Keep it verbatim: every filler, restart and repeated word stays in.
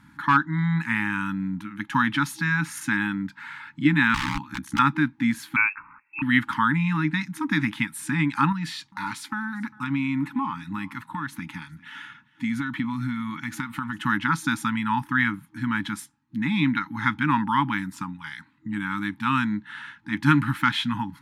Carton and Victoria Justice, and, you know, it's not that these Reeve Carney, like, they, it's not that they can't sing. Annalise Ashford, I mean, come on, like, of course they can. These are people who, except for Victoria Justice, I mean, all three of whom I just named have been on Broadway in some way. You know, they've done they've done professional